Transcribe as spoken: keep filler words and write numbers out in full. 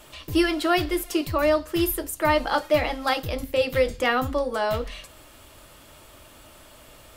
If you enjoyed this tutorial, please subscribe up there and like and favorite down below.